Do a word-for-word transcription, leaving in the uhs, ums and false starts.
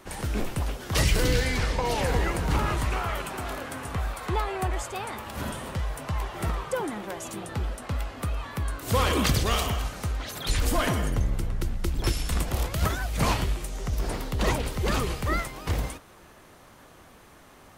Now you understand. Don't underestimate me. Final round. Fight!